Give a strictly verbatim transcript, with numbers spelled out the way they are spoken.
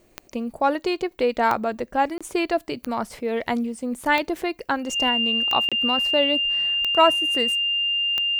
qualitative data about the current state of the atmosphere and using scientific understanding of atmospheric processes